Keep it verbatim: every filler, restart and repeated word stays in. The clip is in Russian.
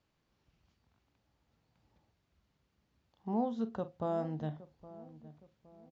музыка панда